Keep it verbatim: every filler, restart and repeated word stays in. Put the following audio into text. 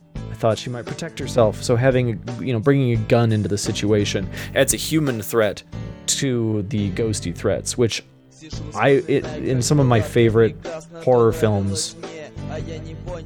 I thought she might protect herself, so having, you know, bringing a gun into the situation adds a human threat to the ghosty threats, which I, it, in some of my favorite horror films,